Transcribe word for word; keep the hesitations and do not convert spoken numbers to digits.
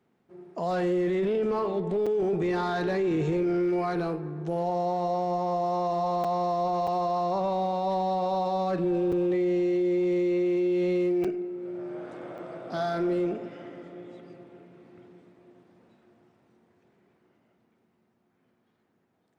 غير المغضوب عليهم ولا الضالين آمين.